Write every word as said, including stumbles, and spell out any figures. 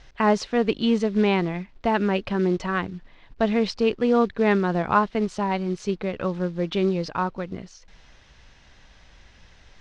As for the ease of manner, that might come in time, but her stately old grandmother often sighed in secret over Virginia's awkwardness.